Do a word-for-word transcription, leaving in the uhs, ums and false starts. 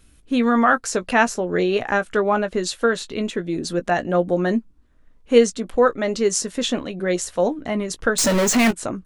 He remarks of Castlereagh after one of his first interviews with that nobleman, "His deportment is sufficiently graceful, and his person is handsome.